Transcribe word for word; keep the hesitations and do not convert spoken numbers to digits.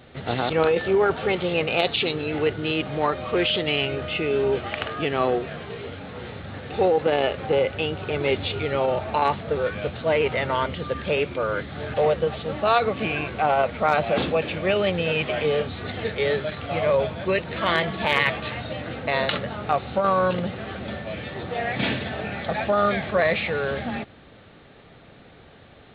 Uh-huh. You know, if you were printing and etching, you would need more cushioning to, you know, pull the, the ink image, you know, off the, the plate and onto the paper. But with this lithography uh, process, what you really need is, is, you know, good contact and a firm, a firm pressure.